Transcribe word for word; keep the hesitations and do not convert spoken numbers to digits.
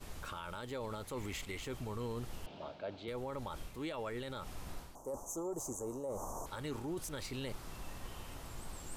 खाणा जेवणाचो विश्लेशक म्हणून म्हाका जेवण मात्तूय आवडलें ना. तें चड शिजयल्लें आनी रूच नाशिल्लें.